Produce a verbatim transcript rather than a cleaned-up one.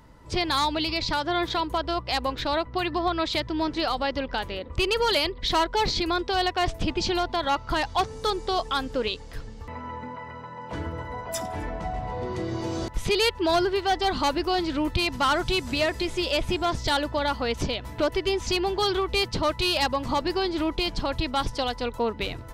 আওয়ামী লীগের সাধারণ সম্পাদক এবং সড়ক পরিবহন ও সেতুমন্ত্রী ওবায়দুল কাদের। তিনি বলেন, সরকার সীমান্ত এলাকায় স্থিতিশীলতা রক্ষায় অত্যন্ত আন্তরিক। সিলেট মৌলভীবাজার হবিগঞ্জ রুটে বারোটি বিআরটিসি এসি বাস চালু করা হয়েছে। প্রতিদিন শ্রীমঙ্গল রুটে ছটি এবং হবিগঞ্জ রুটে ছটি বাস চলাচল করবে।